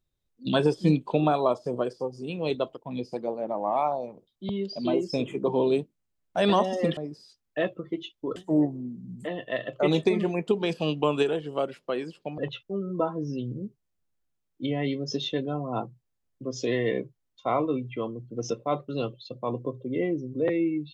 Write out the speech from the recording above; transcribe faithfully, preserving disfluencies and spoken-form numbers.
Mas assim, como é lá, você vai sozinho, aí dá pra conhecer a galera lá, é é Isso, mais isso. sentido o rolê. Aí, nossa, assim, É, mas, é porque, tipo, tipo, é, é, é eu porque, não tipo, entendi muito bem, são bandeiras de vários países, como... é tipo um barzinho, e aí você chega lá, você fala o idioma que você fala, por exemplo, você fala português, inglês,